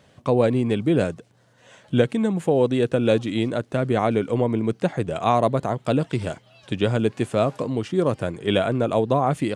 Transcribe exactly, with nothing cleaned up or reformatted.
قوانين البلاد. لكن مفوضية اللاجئين التابعة للأمم المتحدة أعربت عن قلقها تجاه الاتفاق، مشيرة إلى أن الأوضاع في